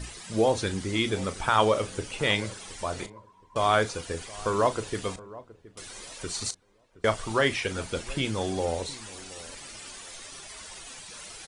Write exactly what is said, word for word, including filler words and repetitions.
was indeed in the power of the king by the exercise of his prerogative of the operation of the penal laws.